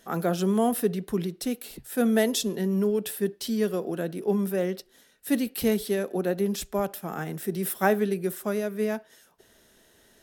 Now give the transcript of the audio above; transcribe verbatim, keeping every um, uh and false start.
Engagement für die Politik, für Menschen in Not, für Tiere oder die Umwelt, für die Kirche oder den Sportverein, für die Freiwillige Feuerwehr